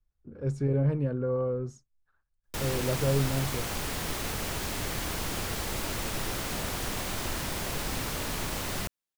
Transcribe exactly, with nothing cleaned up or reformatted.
Estuvieron genial los, eh, las adivinanzas.